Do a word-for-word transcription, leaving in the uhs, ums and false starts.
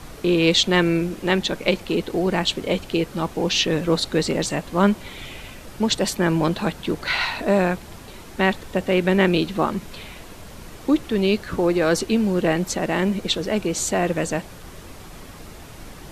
és nem, nem csak egy-két órás vagy egy-két napos rossz közérzet van. Most ezt nem mondhatjuk, mert tetejében nem így van. Úgy tűnik, hogy az immunrendszeren és az egész szervezet